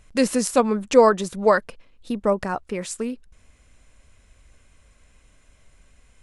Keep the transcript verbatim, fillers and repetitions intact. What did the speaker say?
This is some of George's work, he broke out fiercely.